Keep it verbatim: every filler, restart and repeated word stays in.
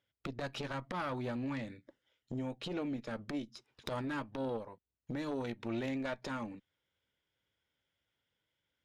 pi dakika apar wiye ang'wen nyo kilomita abic to n'aboro me o i Bulenga Town.